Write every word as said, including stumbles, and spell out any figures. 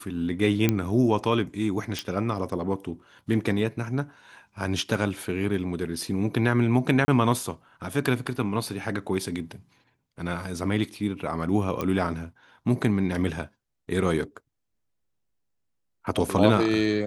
في اللي جاي لنا هو طالب ايه، واحنا اشتغلنا على طلباته بامكانياتنا احنا، هنشتغل في غير المدرسين. وممكن نعمل ممكن نعمل منصه. على فكره فكره المنصه دي حاجه كويسه جدا. انا زمايلي كتير عملوها وقالوا لي عنها. ممكن من نعملها. ايه رايك؟ هتوفر والله لنا؟